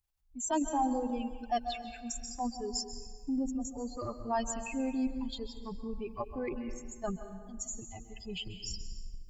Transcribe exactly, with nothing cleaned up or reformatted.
Besides downloading apps from trusted sources, Windows must also apply security patches for both the operating system and system applications.